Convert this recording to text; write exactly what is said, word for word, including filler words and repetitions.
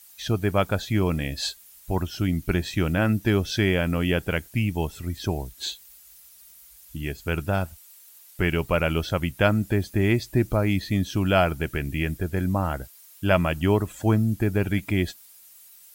hizo de vacaciones por su impresionante océano y atractivos resorts. Y es verdad, pero para los habitantes de este país insular dependiente del mar, la mayor fuente de riqueza